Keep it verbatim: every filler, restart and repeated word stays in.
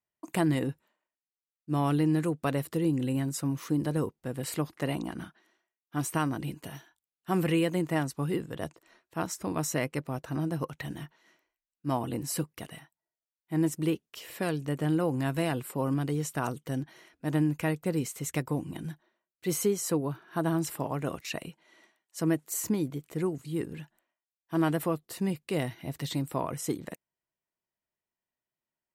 Åka nu. Malin ropade efter ynglingen som skyndade upp över slotterängarna. Han stannade inte. Han vred inte ens på huvudet, fast hon var säker på att han hade hört henne. Malin suckade. Hennes blick följde den långa välformade gestalten med den karaktäristiska gången. Precis så hade hans far rört sig, som ett smidigt rovdjur. Han hade fått mycket efter sin far Sivert.